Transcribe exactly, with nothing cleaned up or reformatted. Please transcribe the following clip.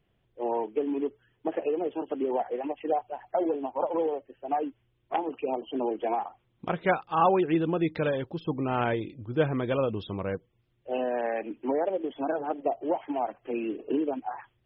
oo galmudug marka ciidamada soo fadhiya waa ciidamo sidaas ah awalna hore uga wada tirsanay maamulkii ahlusunna waljamaaca marka aaway ciidamadii kale ee ku sugnaay gudaha magaalada Dhuusamareeb magaalada Dhuusamareeb hadda wax maaragtay ciidan ah